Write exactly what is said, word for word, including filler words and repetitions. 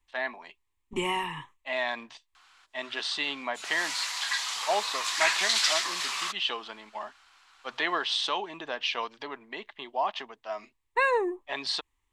family. Yeah. And and just seeing my parents also, my parents aren't into T V shows anymore, but they were so into that show that they would make me watch it with them. Mm. And so